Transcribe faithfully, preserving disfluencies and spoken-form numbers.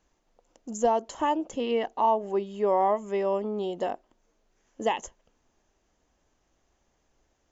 The twenty of you will need that.